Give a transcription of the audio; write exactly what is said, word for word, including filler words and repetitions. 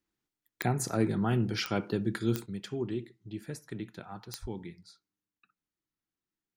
Ganz allgemein beschreibt der Begriff Methodik die festgelegte Art des Vorgehens.